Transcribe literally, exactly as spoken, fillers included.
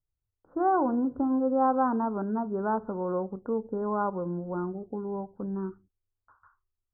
Kyewuunyisa engeri abaana bonna gye baasobola okutuuka ewaabwe mu bwangu ku Lwokuna.